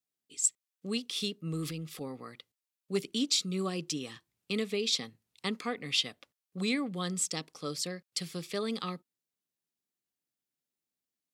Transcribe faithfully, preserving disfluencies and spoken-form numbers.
we keep moving forward. With each new idea, innovation, and partnership, we're one step closer to fulfilling our